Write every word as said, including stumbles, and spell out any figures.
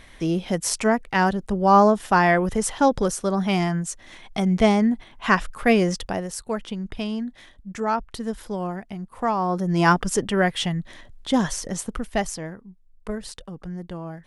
He had struck out at the wall of fire with his helpless little hands, and then, half crazed by the scorching pain, dropped to the floor and crawled in the opposite direction, just as the professor burst open the door.